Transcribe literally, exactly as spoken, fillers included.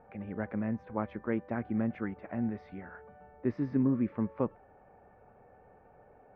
and he recommends to watch a great documentary to end this year. This is a movie from football.